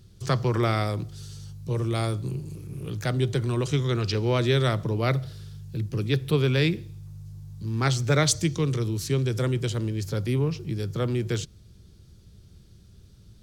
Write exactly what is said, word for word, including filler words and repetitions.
Está por la por la, el cambio tecnológico que nos llevó ayer a aprobar el proyecto de ley más drástico en reducción de trámites administrativos y de trámites